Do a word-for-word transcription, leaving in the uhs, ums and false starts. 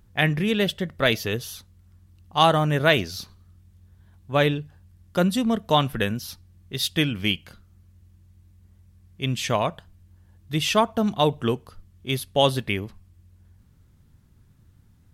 and real estate prices are on a rise, while consumer confidence is still weak. In short, the short-term outlook is positive